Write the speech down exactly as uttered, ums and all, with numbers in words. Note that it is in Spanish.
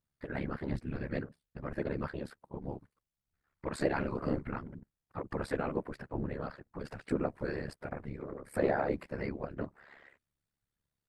que la imagen es lo de menos. Me parece que la imagen es como por ser algo, ¿no? En plan, por ser algo, pues te pongo una imagen. Puede estar chula, puede estar, digo, fea y que te da igual, ¿no?